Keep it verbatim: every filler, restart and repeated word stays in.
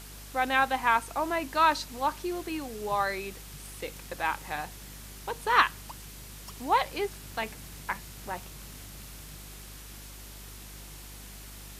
run out of the house. Oh my gosh, Lockie will be worried sick about her. What's that? What is, like, uh, like...